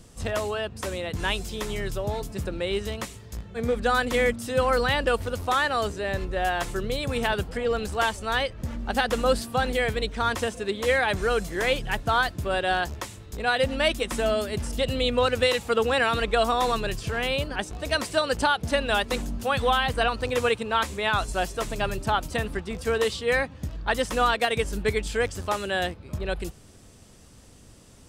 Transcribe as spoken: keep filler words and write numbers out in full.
Tail whips, I mean, at nineteen years old, just amazing. We moved on here to Orlando for the finals, and uh, for me, we had the prelims last night. I've had the most fun here of any contest of the year. I rode great, I thought, but uh, you know, I didn't make it, so it's getting me motivated for the winter. I'm gonna go home, I'm gonna train. I think I'm still in the top ten though. I think point-wise, I don't think anybody can knock me out, so I still think I'm in top ten for Detour this year. I just know I gotta get some bigger tricks if I'm gonna, you know, continue.